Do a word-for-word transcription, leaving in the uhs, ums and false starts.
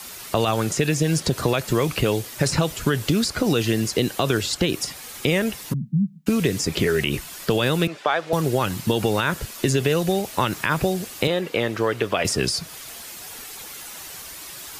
Allowing citizens to collect roadkill has helped reduce collisions in other states and food insecurity. The Wyoming five one one mobile app is available on Apple and Android devices.